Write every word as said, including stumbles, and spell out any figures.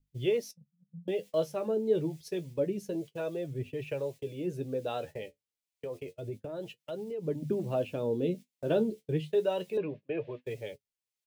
ये स- में असामान्य रूप से बड़ी संख्या में विशेषणों के लिए जिम्मेदार हैं, क्योंकि अधिकांश अन्य बंटू भाषाओं में रंग रिश्तेदार के रूप में होते हैं।